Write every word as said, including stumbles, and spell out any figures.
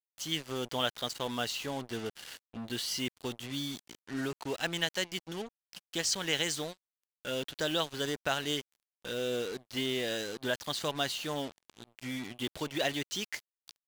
active dans la transformation de, de ces produits locaux. Aminata, dites-nous, quelles sont les raisons? euh, Tout à l'heure, vous avez parlé euh, des, euh, de la transformation du, des produits halieutiques.